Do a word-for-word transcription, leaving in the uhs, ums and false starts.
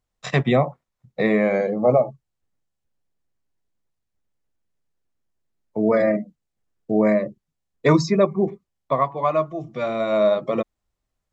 très bien. Et euh, voilà. Ouais, ouais. Et aussi la bouffe. Par rapport à la bouffe, bah, bah,